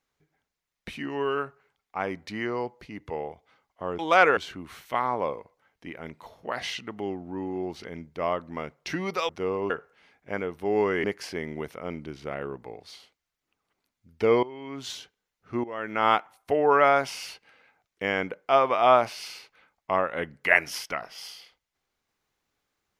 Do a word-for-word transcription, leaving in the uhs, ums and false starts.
Pure, ideal people are letters who follow the unquestionable rules and dogma to the letter and avoid mixing with undesirables. Those who are not for us and of us are against us.